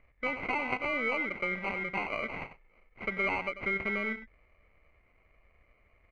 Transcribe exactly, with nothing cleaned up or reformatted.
Yes, I have a wonderful hand power, said the rabbit gentleman.